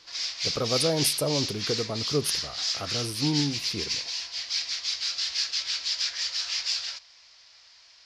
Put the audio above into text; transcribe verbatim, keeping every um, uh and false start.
doprowadzając całą trójkę do bankructwa, a wraz z nimi ich firmy.